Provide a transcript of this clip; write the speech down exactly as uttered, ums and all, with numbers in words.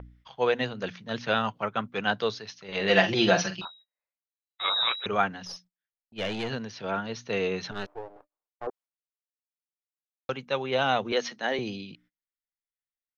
jóvenes donde al final se van a jugar campeonatos este, de las ligas aquí, peruanas. Y ahí es donde se van, este, se van a... Ahorita voy a, voy a cenar y